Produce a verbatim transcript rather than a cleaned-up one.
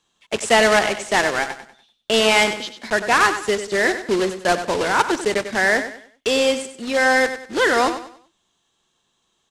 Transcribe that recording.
et cetera, et cetera. And her god sister, who is the polar opposite of her, is your literal